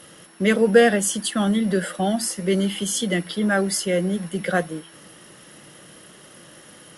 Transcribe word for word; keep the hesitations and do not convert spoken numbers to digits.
Mérobert est situé en Île-de-France et bénéficie d'un climat océanique dégradé.